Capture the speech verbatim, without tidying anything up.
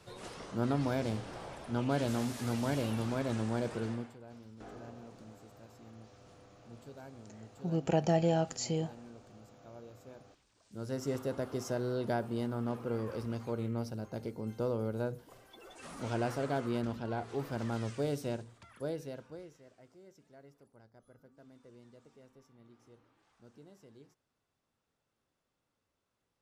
No, no muere. No muere, no, no muere, no muere, no muere, pero es mucho daño, es mucho daño lo que nos está haciendo. Mucho daño, mucho daño. Вы продали акцию. No sé si este ataque salga bien o no, pero es mejor irnos al ataque con todo, ¿verdad? Ojalá salga bien, ojalá... Uf, hermano, puede ser, puede ser, puede ser. Hay que reciclar esto por acá perfectamente bien. Ya te quedaste sin elixir. ¿No tienes elixir?